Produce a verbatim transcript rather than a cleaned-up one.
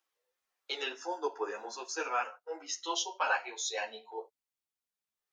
En el fondo podemos observar un vistoso paraje oceánico